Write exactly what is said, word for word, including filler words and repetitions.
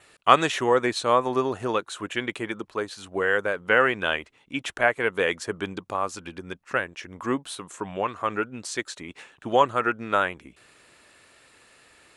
On the shore they saw the little hillocks which indicated the places where, that very night, each packet of eggs had been deposited in the trench in groups of from one hundred sixty to one hundred ninety.